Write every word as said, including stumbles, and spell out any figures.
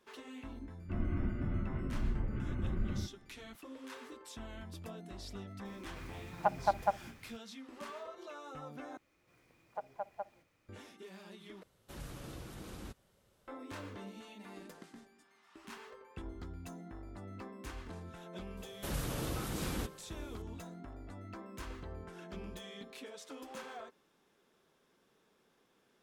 And you're so careful with the terms, but they slipped in your hands. Cause you wrote love and yeah, you know you mean it. And do you want it too? And do you care still where I